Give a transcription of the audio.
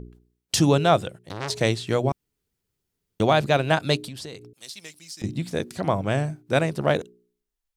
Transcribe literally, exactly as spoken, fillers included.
to another. In this case, your wife. Your wife got to not make you sick. Man, she make me sick. You can say, come on, man. That ain't the right.